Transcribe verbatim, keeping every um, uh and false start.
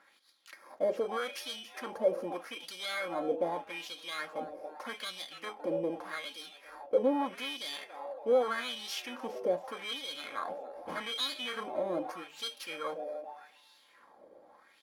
Also, reactions can often repeat dwelling on the bad days of life and take on that victim mentality. But when we do that, we're allowing these stupid stuff to rule in our life, and we aren't moving on to victory or